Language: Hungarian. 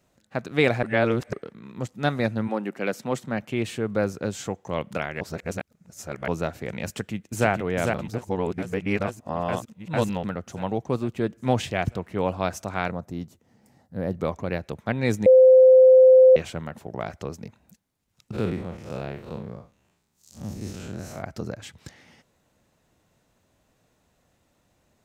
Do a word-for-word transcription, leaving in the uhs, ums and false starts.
Hát vélhető előtt, most nem véletlenül mondjuk el ezt most, mert később ez, ez sokkal drágább ezzel hozzáférni. Ez csak így zárójelben zakoródik be egy a mondom meg a csomagokhoz, úgyhogy most jártok jól, ha ezt a hármat így egybe akarjátok megnézni, teljesen meg fog változni. Változás.